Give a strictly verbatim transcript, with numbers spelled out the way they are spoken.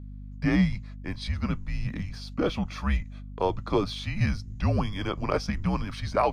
day, and she's going to be a special treat uh, because she is doing it. When I say doing it, if she's out